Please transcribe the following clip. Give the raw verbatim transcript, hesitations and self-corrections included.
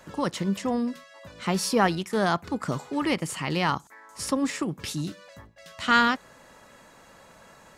过程中还需要一个不可忽略的材料——松树皮。它